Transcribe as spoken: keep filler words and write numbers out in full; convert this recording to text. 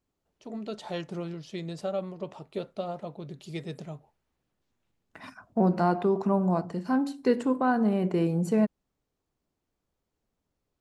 조금 더 잘 들어줄 수 있는 사람으로 바뀌었다라고 느끼게 되더라고. 어, 나도 그런 것 같아. 삼십 대 초반에 내 인생을